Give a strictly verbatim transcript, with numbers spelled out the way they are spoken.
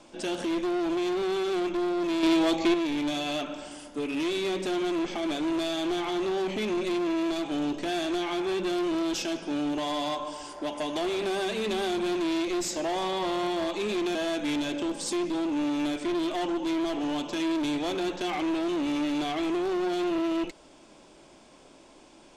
اتخذوا من دوني وكيلا ذرية من حملنا مع نوح إنه كان عبدا شكورا وقضينا إلى بني إسرائيل لتفسدن في الأرض مرتين ولتعلن علوا